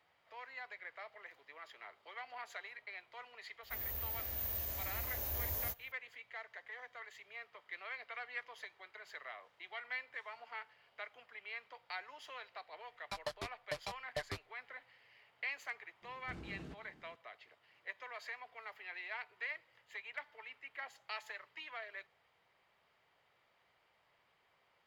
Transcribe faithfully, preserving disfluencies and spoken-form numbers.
Moratoria decretada por el Ejecutivo Nacional. Hoy vamos a salir en todo el municipio de San Cristóbal para dar respuesta y verificar que aquellos establecimientos que no deben estar abiertos se encuentren cerrados. Igualmente vamos a dar cumplimiento al uso del tapaboca por todas las personas que se encuentren en San Cristóbal y en todo el estado Táchira. Esto lo hacemos con la finalidad de seguir las políticas asertivas del